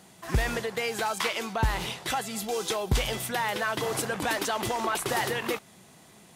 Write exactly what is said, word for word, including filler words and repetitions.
Remember the days I was getting by, Cuzzy's wardrobe getting fly. Now I go to the bank, jump on my stat, look nigga.